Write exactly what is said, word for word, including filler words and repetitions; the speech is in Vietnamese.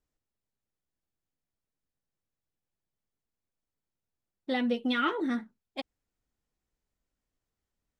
Làm việc nhóm hả?